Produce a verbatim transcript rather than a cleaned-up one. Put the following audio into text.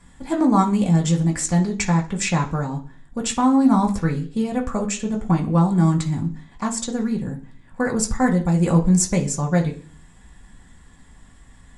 led him along the edge of an extended tract of chaparral, which, following all three, he had approached at a point well known to him, as to the reader, where it was parted by the open space already